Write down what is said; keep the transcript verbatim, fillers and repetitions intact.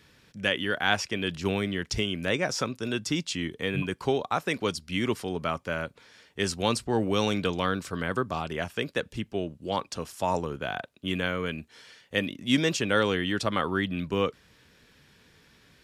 that you're asking to join your team. They got something to teach you. And the cool, I think what's beautiful about that is once we're willing to learn from everybody, I think that people want to follow that, you know, and, and you mentioned earlier, you were talking about reading books.